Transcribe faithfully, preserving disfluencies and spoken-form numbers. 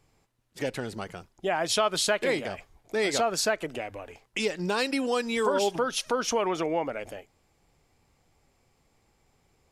He's got to turn his mic on. Yeah, I saw the second there you guy. Go. There you I go. saw the second guy, buddy. Yeah, ninety-one-year-old. First, first, first one was a woman, I think.